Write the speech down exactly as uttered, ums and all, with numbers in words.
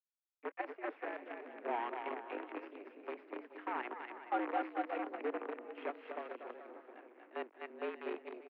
Your S E O strategy is wrong and agencies wasting time unless you like literally just started and, and maybe